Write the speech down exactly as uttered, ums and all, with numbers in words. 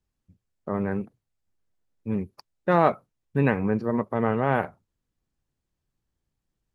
ตอนนั้นอืมก็ในหนังมันจะประมาณประมาณว่า